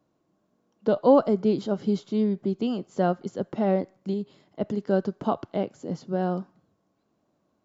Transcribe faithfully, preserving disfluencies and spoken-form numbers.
the old adage of history repeating itself is apparently applicable to pop acts as well